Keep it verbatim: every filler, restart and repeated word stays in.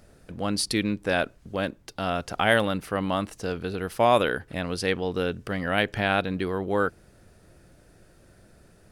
One student that went uh, to Ireland for a month to visit her father and was able to bring her iPad and do her work.